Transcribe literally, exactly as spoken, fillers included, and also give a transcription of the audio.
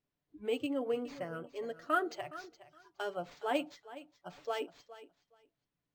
making a wing sound in the context of a flight, a flight,